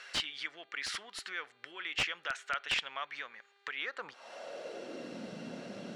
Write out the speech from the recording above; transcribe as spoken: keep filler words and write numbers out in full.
его присутствие в более чем достаточном объеме. При этом